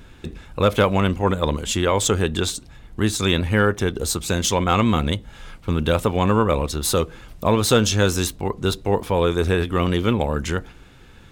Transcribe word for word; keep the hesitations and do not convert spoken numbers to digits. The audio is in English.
I left out one important element. She also had just recently inherited a substantial amount of money from the death of one of her relatives. So all of a sudden she has this this portfolio that had grown even larger.